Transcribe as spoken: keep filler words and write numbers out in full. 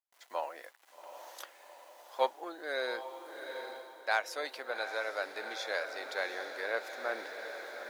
ماهیه. خب اون درسایی که به نظر بنده میشه از این جریان گرفت، من